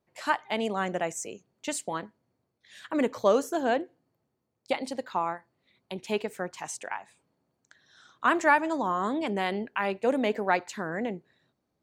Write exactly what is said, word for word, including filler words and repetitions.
cut any line that I see, just one. I'm going to close the hood, get into the car, and take it for a test drive. I'm driving along, and then I go to make a right turn, and